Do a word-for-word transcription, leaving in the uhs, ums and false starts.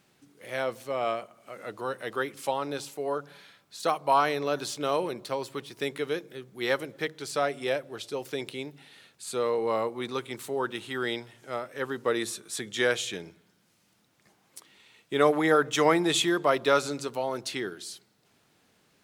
have uh, a, gr- a great fondness for, stop by and let us know and tell us what you think of it. We haven't picked a site yet. We're still thinking. So uh, we're looking forward to hearing uh, everybody's suggestion. You know, we are joined this year by dozens of volunteers.